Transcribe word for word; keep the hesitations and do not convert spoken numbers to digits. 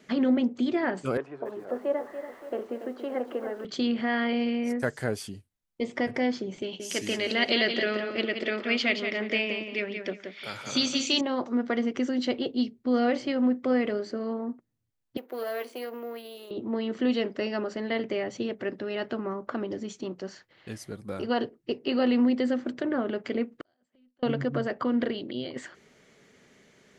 Ay, no, mentiras. No, él sí es Obito Uchiha. sí era, él sí es Uchiha, el que no es Uchiha Es es, Kakashi. es Kakashi, sí, que tiene Sí. la, el otro, el otro Rey Sharingan de, de Obito. Sí, Ajá. sí, sí, no, me parece que es un Sha- y, y pudo haber sido muy poderoso y pudo haber sido muy, muy influyente, digamos, en la aldea si de pronto hubiera tomado caminos distintos. Es verdad. Igual, i- igual y muy desafortunado lo que le pasa y todo lo que Ujú. pasa con Rin y eso.